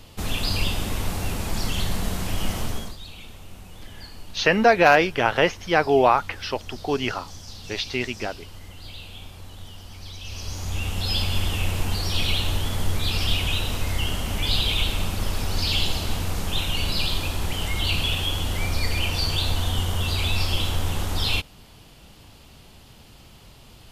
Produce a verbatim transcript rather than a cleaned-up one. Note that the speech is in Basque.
Sendagai garestiagoak sortuko dira, besterik gabe.